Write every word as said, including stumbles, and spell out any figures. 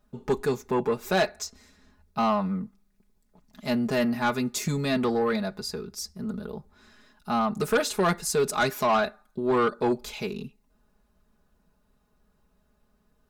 Book of Boba Fett, um, and then having two Mandalorian episodes in the middle. Um, the first four episodes I thought were okay.